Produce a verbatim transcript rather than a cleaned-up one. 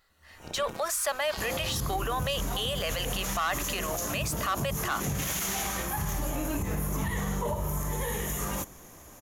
जो उस समय ब्रिटिश स्कूलों में ए लेवल के पाठ के रूप में स्थापित था।